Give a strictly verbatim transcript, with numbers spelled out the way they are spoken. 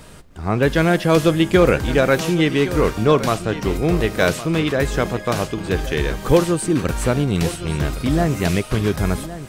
Հանրաճանաչ House of Liquor-ը իր առաջին եւ երկրորդ նոր մասնաճյուղում ներկայացնում է իր այս շաբաթվա հատուկ զեղչերը։ Corso Silver քսանինը իննսունինը, Finlandia մեկ յոթանասուն